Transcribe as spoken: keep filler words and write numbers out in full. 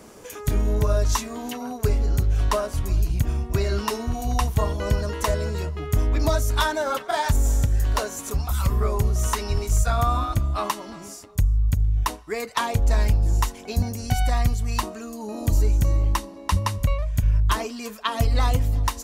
Do what you will, but we will move on. I'm telling you, we must honor our past, cause tomorrow's singing these songs. Red eye times, in these times we blues it. I live I life.